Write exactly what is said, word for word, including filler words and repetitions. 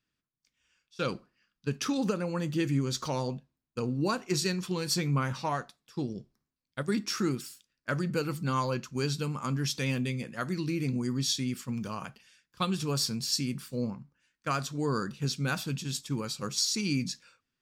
So the tool that I want to give you is called the What is Influencing My Heart tool. Every truth, every bit of knowledge, wisdom, understanding, and every leading we receive from God comes to us in seed form. God's word, his messages to us are seeds